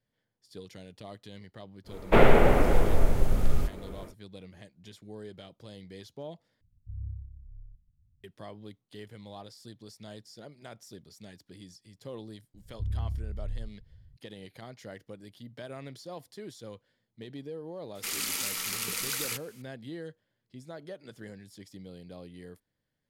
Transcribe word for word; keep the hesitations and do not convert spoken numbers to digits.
Still trying to talk to him. He probably told him to handle it off the field, let him just worry about playing baseball. It probably gave him a lot of sleepless nights. I'm not sleepless nights, but he's he totally felt confident about him getting a contract. But like, he bet on himself too, so maybe there were a lot of sleepless nights. If he did get hurt in that year, he's not getting a three hundred sixty million dollars year.